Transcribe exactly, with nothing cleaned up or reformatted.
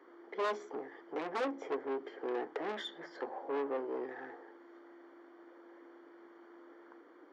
Песня «Давайте выпьем, Наташа, сухого вина».